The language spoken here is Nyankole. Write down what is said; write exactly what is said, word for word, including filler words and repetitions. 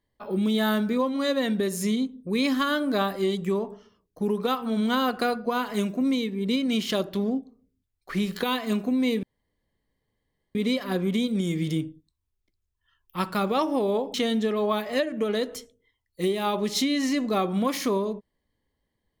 Omuyambi w'omwebembezi w'eihanga eryo kuruga omu mwaka gwa enkumi ibiri n'ishatu kuhika enkumi ibiri abiri n'ibiri. Hakabaho omushengyero wa Eldoret eya bukiizi bwa bumosho